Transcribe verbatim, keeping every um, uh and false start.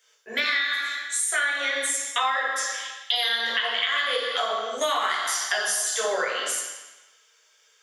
math, science, art, and I've added a lot of stories.